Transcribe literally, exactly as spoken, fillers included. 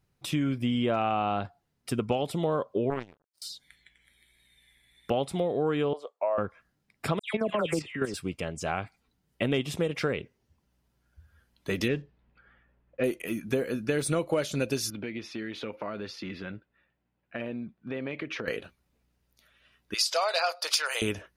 to the uh, to the Baltimore Orioles. Baltimore Orioles are coming up on a big series this weekend, Zach, and they just made a trade. They did. There, there's no question that this is the biggest series so far this season, and they make a trade. They start out the trade